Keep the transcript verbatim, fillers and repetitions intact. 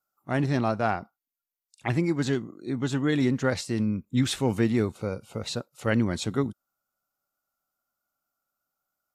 or anything like that. I think it was a it was a really interesting, useful video for for for anyone. So go.